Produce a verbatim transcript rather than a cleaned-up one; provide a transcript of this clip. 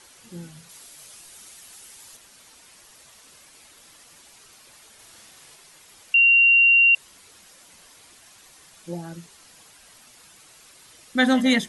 음. Claro. Mas não tinhas